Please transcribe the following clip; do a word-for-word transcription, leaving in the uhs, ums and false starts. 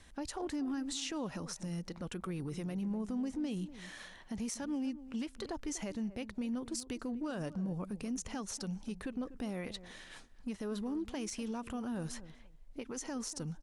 I told him I was sure Halstead did not agree with him any more than with me, and he suddenly lifted up his head and begged me not to speak a word more against Helston. He could not bear it. If there was one place he loved on earth, it was Helston.